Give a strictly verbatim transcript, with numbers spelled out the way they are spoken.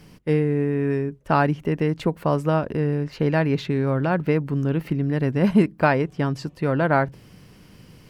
E, tarihte de çok fazla e, şeyler yaşıyorlar ve bunları filmlere de gayet yansıtıyorlar artık.